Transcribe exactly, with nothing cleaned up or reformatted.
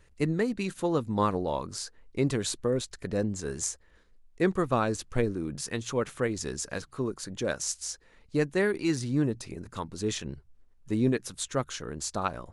It may be full of monologues, interspersed cadenzas, improvised preludes, and short phrases, as Kulik suggests, yet there is unity in the composition, the units of structure and style.